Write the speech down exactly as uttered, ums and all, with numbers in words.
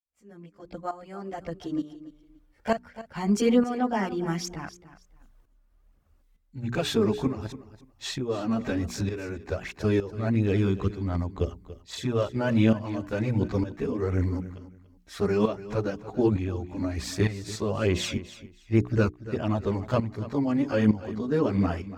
その御言葉を読んだときに深く感じるものがありました。にかしょろくのはち、主はあなたに告げられた。人よ、何が良いことなのか。主は何をあなたに求めておられるのか。それはただ公義を行い、誠実を愛し、へりくだってあなたの神と共に歩むことではない。